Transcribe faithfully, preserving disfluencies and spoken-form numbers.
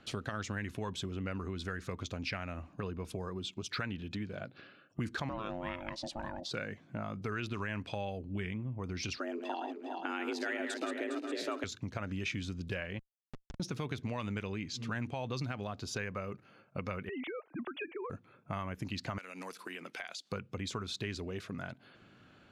For Congressman Randy Forbes, who was a member who was very focused on China really before it was was trendy to do that, we've come a long way, is what I would say. Uh, there is the Rand Paul wing, where there's just Rand Paul. Uh, he's very outspoken. He's focused on kind of the issues of the day. He tends to focus more on the Middle East. Mm-hmm. Rand Paul doesn't have a lot to say about about Asia in particular. Um, I think he's commented on North Korea in the past, but but he sort of stays away from that.